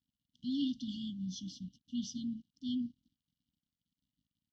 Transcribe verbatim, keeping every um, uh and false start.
All you have to have is just a few simple things.